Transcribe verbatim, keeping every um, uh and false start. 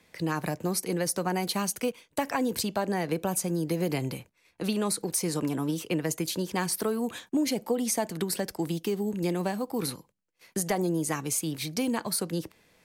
Jak návratnost investované částky, tak ani případné vyplacení dividendy. Výnos u cizoměnových investičních nástrojů může kolísat v důsledku výkyvů měnového kurzu. Zdanění závisí vždy na osobních